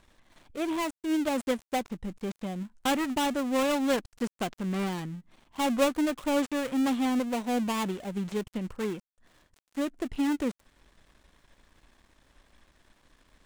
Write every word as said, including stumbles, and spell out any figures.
It has seemed as if such a petition, uttered by the royal lips to such a man, had broken the crozier in the hand of the whole body of Egyptian priests, stripped the panthers